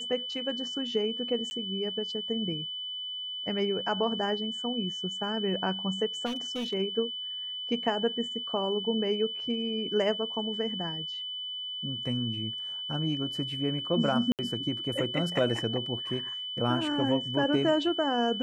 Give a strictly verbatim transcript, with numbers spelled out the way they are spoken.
perspectiva de sujeito que ele seguia para te atender. É meio, abordagens são isso, sabe? A concepção de sujeito que cada psicólogo meio que leva como verdade. Entendi. Amigo, você devia me cobrar por isso aqui, porque foi tão esclarecedor, porque eu acho que eu Ah, vou, vou espero ter ter ajudado.